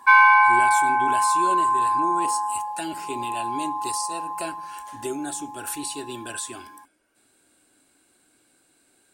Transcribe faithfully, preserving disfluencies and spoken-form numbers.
Las ondulaciones de las nubes están generalmente cerca de una superficie de inversión.